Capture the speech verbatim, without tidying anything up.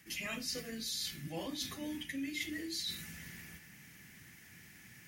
councillors was called commissioners?